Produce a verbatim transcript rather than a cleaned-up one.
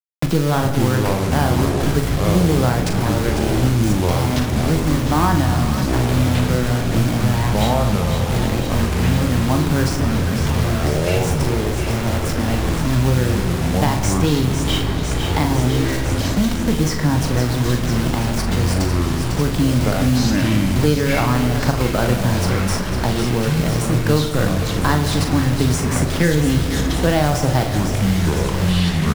did a lot of work uh, with, with really large caliber games. And with Bono, I remember an interaction with more than one person face to that's right. We were backstage, and I think for this concert I was working as just working in the green room. Later on in a couple of other concerts, I would work as the gopher. I was just one of the basic security, but I also had